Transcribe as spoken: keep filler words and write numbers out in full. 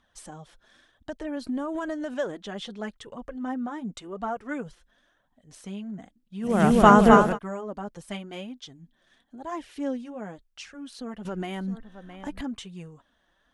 myself, but there is no one in the village I should like to open my mind to about Ruth. And seeing that you are you a father are of a girl about the same age, and, and that I feel you are a true sort of a man, sort of a man. I come to you.